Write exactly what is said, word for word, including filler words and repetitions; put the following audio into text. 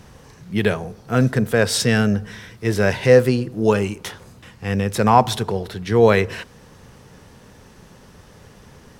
You don't. Unconfessed sin is a heavy weight, and it's an obstacle to joy.